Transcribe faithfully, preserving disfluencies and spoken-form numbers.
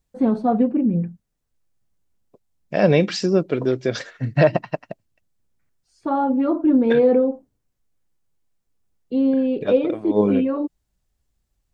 Assim, eu só vi o primeiro. É, nem precisa perder o tempo. Só vi o primeiro. E Já tá esse bom, já. filme